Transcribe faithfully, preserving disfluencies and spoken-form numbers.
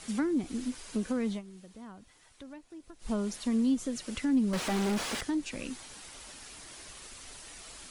Vernon, encouraging the doubt, directly proposed her niece's returning with them into the country.